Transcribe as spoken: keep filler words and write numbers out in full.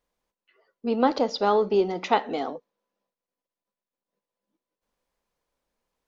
We might as well be in a treadmill.